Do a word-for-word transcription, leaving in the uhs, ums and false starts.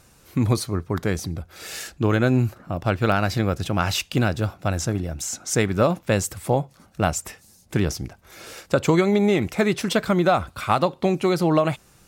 모습을 볼 때가 있습니다. 노래는 발표를 안 하시는 것 같아서 좀 아쉽긴 하죠. 바네사 윌리엄스, Save the Best for Last 들으셨습니다. 자, 조경민님, 테디 출첵합니다. 가덕동 쪽에서 올라오는